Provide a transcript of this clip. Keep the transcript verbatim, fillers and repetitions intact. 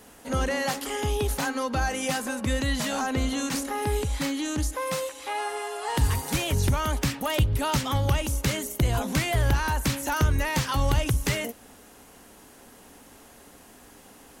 You know that I can't find nobody else as good as you. I need you to stay, need you to stay. I get drunk, wake up, I'm wasted still. I realize the time that I wasted.